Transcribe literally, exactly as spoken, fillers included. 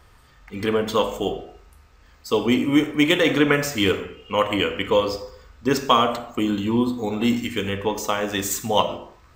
increments of four. So we, we, we get increments here, not here, because this part we'll use only if your network size is small.